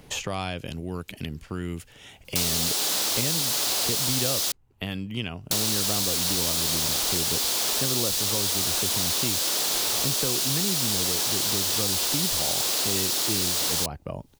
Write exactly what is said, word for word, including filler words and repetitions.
strive and work and improve and and get beat up. And, you know, and when you're a brown belt, you do a lot of the beating up too. But nevertheless, there's always bigger fish in the sea. And so many of you know that, that, that Brother Steve Hall is, is a black belt.